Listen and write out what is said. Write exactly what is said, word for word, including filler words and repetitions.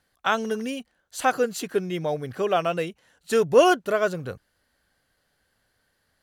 आं नोंनि साखोन-सिखोननि मावमिनखौ लानानै जोबोद रागा जोंदों!